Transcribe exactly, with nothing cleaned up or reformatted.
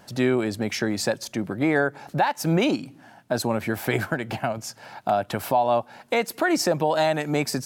to do is make sure you set Stuber Gear. That's me as one of your favorite accounts uh, to follow. It's pretty simple, and it makes it